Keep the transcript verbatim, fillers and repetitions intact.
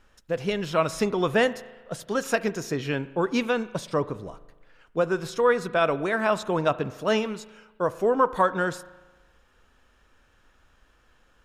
that hinged on a single event, a split-second decision, or even a stroke of luck. Whether the story is about a warehouse going up in flames or a former partner's